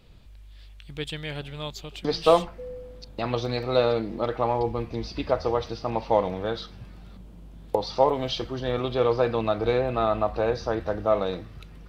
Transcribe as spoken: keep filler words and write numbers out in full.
I będziemy jechać w nocy oczywiście. Wiesz co? Ja może nie tyle reklamowałbym TeamSpeaka, co właśnie samo forum, wiesz? Bo z forum już się później ludzie rozejdą na gry, na, na P S a i tak dalej.